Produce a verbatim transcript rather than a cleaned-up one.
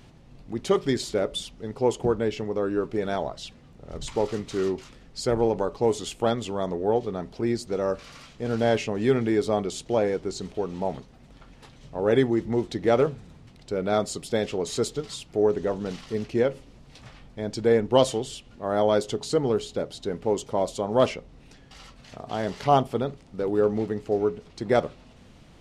We took these steps in close coordination with our European allies. I've spoken to several of our closest friends around the world, and I'm pleased that our international unity is on display at this important moment. Already we've moved together to announce substantial assistance for the government in Kiev, and today in Brussels, our allies took similar steps to impose costs on Russia. Uh, I am confident that we are moving forward together.